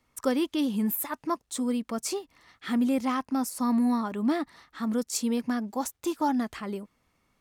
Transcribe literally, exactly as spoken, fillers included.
गरी केही हिंसात्मक चोरीपछि हामीले रातमा समूहहरूमा हाम्रो छिमेकमा गस्ती गर्न थाल्यौँ।